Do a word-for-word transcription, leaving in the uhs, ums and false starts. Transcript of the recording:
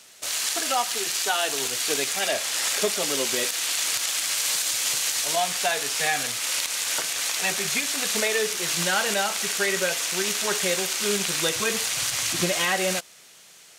Put it off to the side a little bit so they kind of cook a little bit alongside the salmon. And if the juice of the tomatoes is not enough to create about three, four tablespoons of liquid, you can add in